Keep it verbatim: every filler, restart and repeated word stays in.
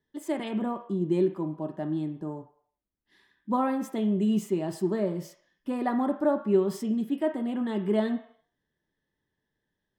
del cerebro y del comportamiento. Borenstein dice, a su vez, que el amor propio significa tener una gran